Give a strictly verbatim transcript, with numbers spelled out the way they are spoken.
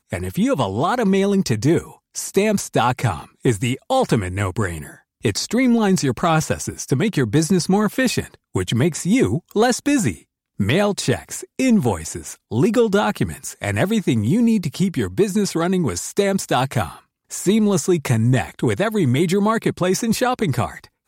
And if you have a lot of mailing to do, Stamps dot com is the ultimate no-brainer. It streamlines your processes to make your business more efficient, which makes you less busy. Mail checks, invoices, legal documents, and everything you need to keep your business running with Stamps dot com. Seamlessly connect with every major marketplace and shopping cart.